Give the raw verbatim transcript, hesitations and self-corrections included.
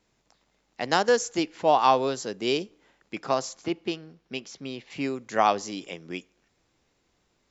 another sleep four hours a day because sleeping makes me feel drowsy and weak